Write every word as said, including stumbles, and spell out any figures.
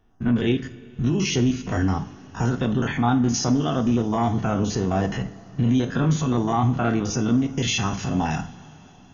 Number एक, दुरूद शरीफ पढ़ना। हज़रत अब्दुर्रहमान बिन समूरा रज़ियल्लाहु ताला से रिवायत है, नबी अकरम सल्लल्लाहु अलैहि वसल्लम ने इरशाद फरमाया,